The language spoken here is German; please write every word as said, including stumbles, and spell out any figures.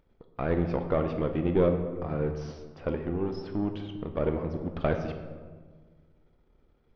eigentlich auch gar nicht mal weniger als Tyler Hero es tut. Beide machen so gut dreißig